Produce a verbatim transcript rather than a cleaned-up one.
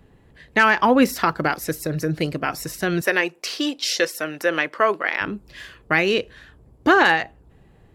Now, I always talk about systems and think about systems, and I teach systems in my program, right? But